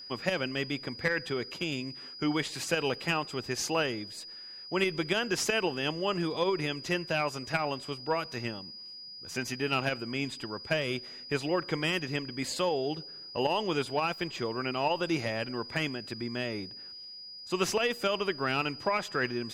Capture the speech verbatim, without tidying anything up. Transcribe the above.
of heaven may be compared to a king who wished to settle accounts with his slaves. When he had begun to settle them, one who owed him ten thousand talents was brought to him. But since he did not have the means to repay, his Lord commanded him to be sold, along with his wife and children and all that he had, and repayment to be made. So the slave fell to the ground and prostrated himself